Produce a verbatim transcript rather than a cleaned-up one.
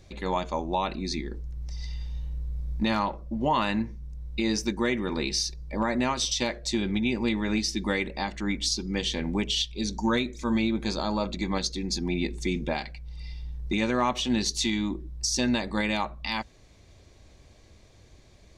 make your life a lot easier. Now, one is the grade release. And right now it's checked to immediately release the grade after each submission, which is great for me because I love to give my students immediate feedback. The other option is to send that grade out after